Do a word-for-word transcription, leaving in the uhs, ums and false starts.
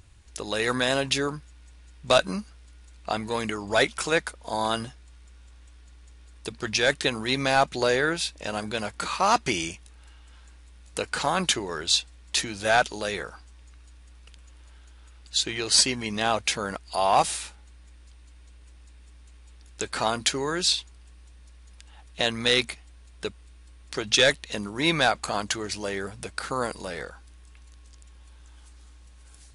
the Layer Manager button. I'm going to right click on the Project and Remap layers, and I'm going to copy the contours to that layer. So you'll see me now turn off the contours and make the Project and Remap Contours layer the current layer.